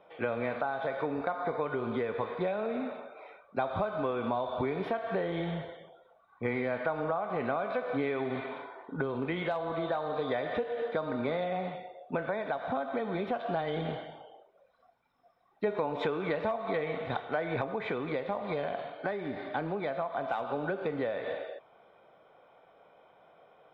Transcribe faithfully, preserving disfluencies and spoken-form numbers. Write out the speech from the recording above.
rồi người ta sẽ cung cấp cho con đường về Phật giới. Đọc hết mười một quyển sách đi, thì trong đó thì nói rất nhiều đường đi đâu đi đâu, ta giải thích cho mình nghe. Mình phải đọc hết mấy quyển sách này. Chứ còn sự giải thoát gì? Đây không có sự giải thoát gì đó. Đây anh muốn giải thoát, anh tạo công đức anh về.